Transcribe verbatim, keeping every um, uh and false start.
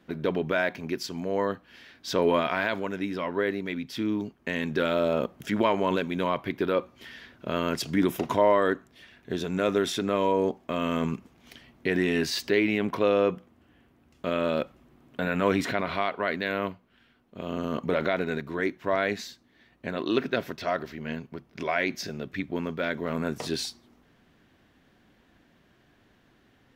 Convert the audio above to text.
to double back and get some more. So uh, I have one of these already, maybe two. And uh, if you want one, let me know. I picked it up. Uh, it's a beautiful card. There's another Sano. Um, it is Stadium Club. Uh, and I know he's kind of hot right now. Uh, but I got it at a great price. And uh, look at that photography, man, with lights and the people in the background. That's just